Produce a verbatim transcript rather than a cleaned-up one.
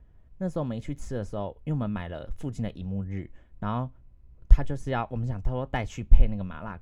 那时候我们一去吃的时候，因为我们买了附近的一幕日，然后他就是要我们想他说带去配那个麻辣